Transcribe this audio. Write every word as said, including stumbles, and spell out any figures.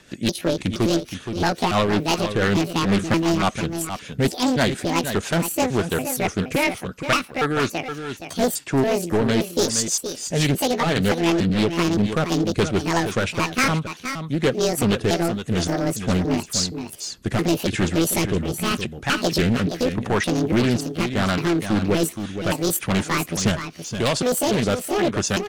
each week includes low-calorie, vegetarian, and vegan options, which ignite extra festive with their different craft burgers, taste tours, gourmet feasts, and you can try them in meal planning prep because with Hello Fresh dot com, you get meals on the table in as little as twenty minutes. The company features recyclable packaging and pre-proportioned ingredients that cut down on home food waste by at least twenty-five percent. You also save about forty percent